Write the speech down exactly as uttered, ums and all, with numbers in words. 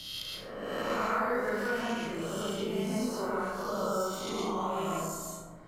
Our country is so close to us.